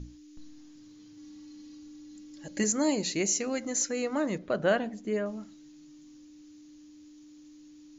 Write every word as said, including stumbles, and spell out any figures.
А ты знаешь, я сегодня своей маме подарок сделала.